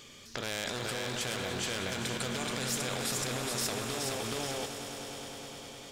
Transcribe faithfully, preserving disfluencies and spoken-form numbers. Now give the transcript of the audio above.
Spre încă un challenge, pentru că doar peste o săptămână sau două, două